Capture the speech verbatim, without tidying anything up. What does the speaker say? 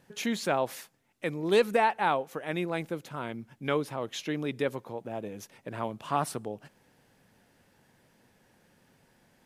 true self and live that out for any length of time knows how extremely difficult that is and how impossible